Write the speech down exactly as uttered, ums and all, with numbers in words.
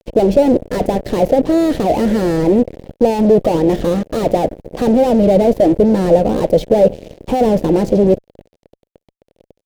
อย่างเช่นอาจจะขายเสื้อผ้าขายอาหารลองดูก่อนนะคะอาจจะทำให้เรามีรายได้เสริมขึ้นมาแล้วก็อาจจะช่วยให้เราสามารถใช้ชีวิต